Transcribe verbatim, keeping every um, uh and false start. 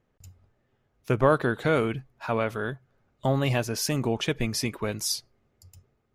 The Barker code, however, only has a single chipping sequence.